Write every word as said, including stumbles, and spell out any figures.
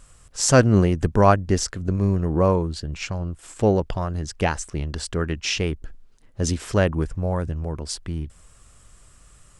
Suddenly the broad disk of the moon arose and shone full upon his ghastly and distorted shape as he fled with more than mortal speed.